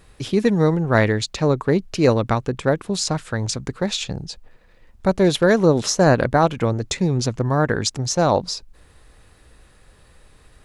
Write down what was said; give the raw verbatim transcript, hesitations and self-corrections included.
Heathen Roman writers tell a great deal about the dreadful sufferings of the Christians, but there is very little said about it on the tombs of the martyrs themselves.